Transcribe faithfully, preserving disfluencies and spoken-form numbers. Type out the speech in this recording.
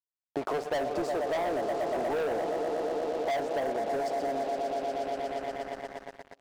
because they disobey the word as they were destined